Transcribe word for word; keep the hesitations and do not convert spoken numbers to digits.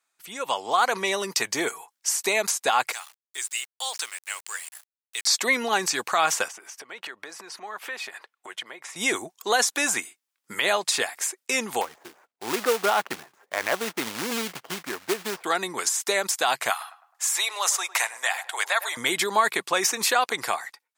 If you have a lot of mailing to do, Stamps dot com is the ultimate no-brainer. It streamlines your processes to make your business more efficient, which makes you less busy. Mail checks, invoices, legal documents, and everything you need to keep your business running with Stamps dot com. Seamlessly connect with every major marketplace and shopping cart.